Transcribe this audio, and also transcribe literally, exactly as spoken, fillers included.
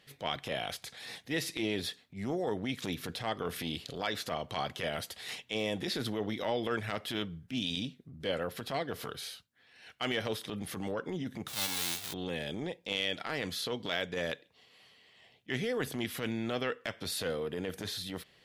podcast. This is your weekly photography lifestyle podcast, and this is where we all learn how to be better photographers. I'm your host, Linford Morton. You can call me Lynn, and I am so glad that you're here with me for another episode. And if this is your